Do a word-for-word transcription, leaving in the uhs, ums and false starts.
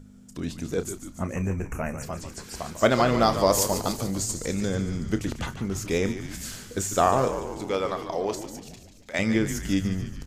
durchgesetzt. Am Ende mit dreiundzwanzig zu zwanzig. Meiner Meinung nach war es von Anfang bis zum Ende ein wirklich packendes Game. Es sah sogar danach aus, dass sich die Bengals gegen